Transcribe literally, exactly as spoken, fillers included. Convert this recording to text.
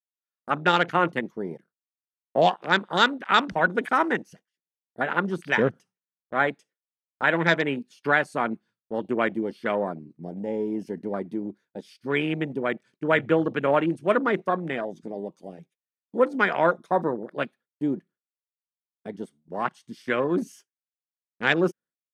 I'm not a content creator. Oh, I'm I'm I'm part of the comment section, right? I'm just that, sure. right? I don't have any stress on, well, do I do a show on Mondays or do I do a stream and do I do I build up an audience? What are my thumbnails going to look like? What's my art cover? Like, dude, I just watch the shows and I listen.